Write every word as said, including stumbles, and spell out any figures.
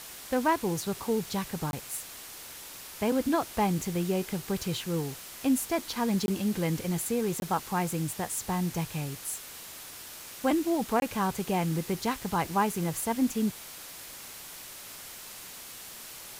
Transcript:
The rebels were called Jacobites. They would not bend to the yoke of British rule, instead challenging England in a series of uprisings that spanned decades. When war broke out again with the Jacobite Rising of seventeen